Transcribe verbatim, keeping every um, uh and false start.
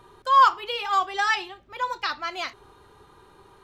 ก็ออกไปดิออกไปเลยไม่ต้องมากลับมาเนี่ย